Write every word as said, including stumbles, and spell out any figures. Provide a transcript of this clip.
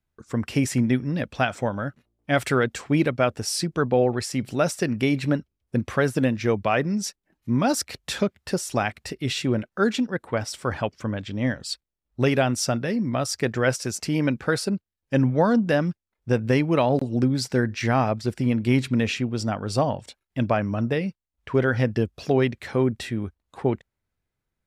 from Casey Newton at Platformer after a tweet about the Super Bowl received less engagement than President Joe Biden's. Musk took to Slack to issue an urgent request for help from engineers. Late on Sunday, Musk addressed his team in person and warned them that they would all lose their jobs if the engagement issue was not resolved. And by Monday, Twitter had deployed code to, quote,